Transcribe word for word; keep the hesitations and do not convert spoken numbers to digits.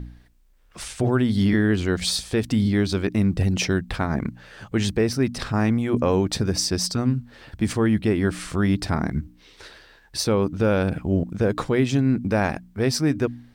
forty years or fifty years of indentured time, which is basically time you owe to the system before you get your free time. So the the equation that basically the